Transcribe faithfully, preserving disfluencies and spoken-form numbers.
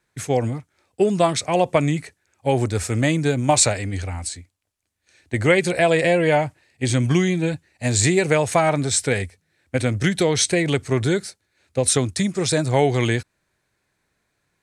Vormer, ondanks alle paniek over de vermeende massa-emigratie. De Greater L A Area is een bloeiende en zeer welvarende streek met een bruto stedelijk product dat zo'n tien procent hoger ligt